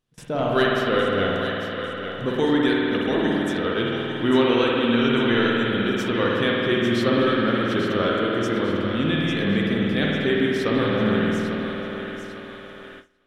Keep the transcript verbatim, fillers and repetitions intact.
Stop. Great start there. Great start there. Before we get before we get started, we want to let you know that we are in the midst of our Camp K B Summer membership drive, focusing on community and making Camp K B Summer memories.